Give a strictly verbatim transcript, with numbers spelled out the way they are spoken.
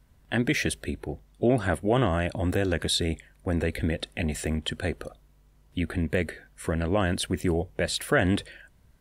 Ambitious people all have one eye on their legacy when they commit anything to paper. You can beg for an alliance with your best friend,